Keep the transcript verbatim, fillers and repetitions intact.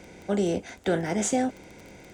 里炖来的鲜